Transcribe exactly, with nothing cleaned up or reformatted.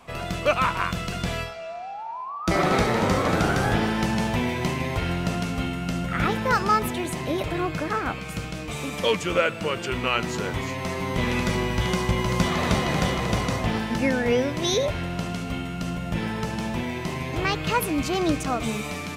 I thought monsters ate little girls. Who told you that bunch of nonsense? Groovy? My cousin Jimmy told me.